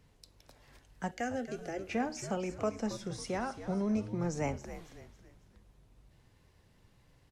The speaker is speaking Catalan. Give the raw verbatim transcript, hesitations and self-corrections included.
A cada habitatge se li pot associar un únic maset.